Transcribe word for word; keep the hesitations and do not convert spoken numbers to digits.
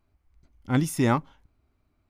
Un lycéen